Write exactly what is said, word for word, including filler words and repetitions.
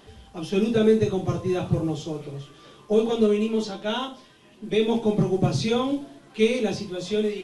absolutamente compartidas por nosotros. Hoy cuando venimos acá, vemos con preocupación que la situación